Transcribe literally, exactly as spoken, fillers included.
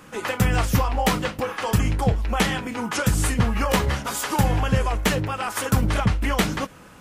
Te me da su amor de Puerto Rico, Miami, New Jersey, New York. A school me levanté para ser un campeón.